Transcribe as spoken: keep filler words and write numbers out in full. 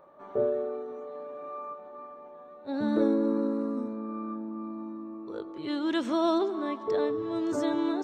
Mm, we're beautiful like diamonds in the